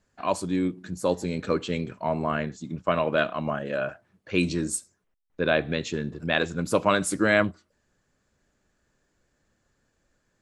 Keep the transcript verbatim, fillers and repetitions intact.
I also do consulting and coaching online. So you can find all that on my uh, pages that I've mentioned. Madison himself on Instagram.